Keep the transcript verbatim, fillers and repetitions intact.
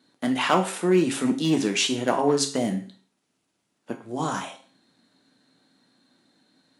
and how free from either she had always been. But why?